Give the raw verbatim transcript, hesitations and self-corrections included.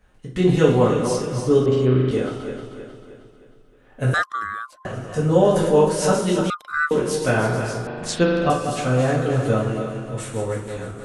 You've been here once, and will be here again. And then, the North Fork suddenly its banks, swept up the triangular valley of Florica.